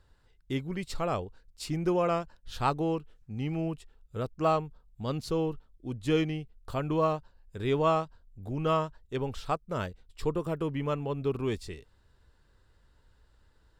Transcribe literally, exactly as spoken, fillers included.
এগুলি ছাড়াও ছিন্দওয়াড়া, সাগর, নিমুচ, রতলাম, মন্দসৌর, উজ্জয়িনী, খান্ডোয়া, রেওয়া, গুনা এবং সাতনায় ছোটখাটো বিমানবন্দর রয়েছে।